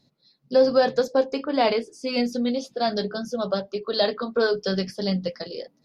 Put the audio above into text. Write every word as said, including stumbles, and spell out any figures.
Los huertos particulares siguen suministrando el consumo particular con productos de excelente calidad.